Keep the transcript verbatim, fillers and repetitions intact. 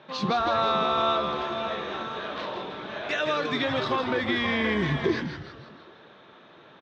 یه بار دیگه میخوام بگی